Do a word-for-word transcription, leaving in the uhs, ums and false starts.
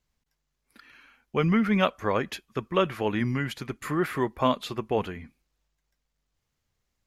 When moving upright, the blood volume moves to the peripheral parts of the body.